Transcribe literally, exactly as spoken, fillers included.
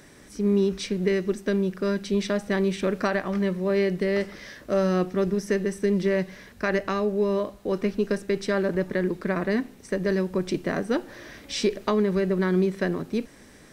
mici, de vârstă mică, cinci șase anișori, care au nevoie de uh, produse de sânge care au uh, o tehnică specială de prelucrare, se deleucocitează și au nevoie de un anumit fenotip.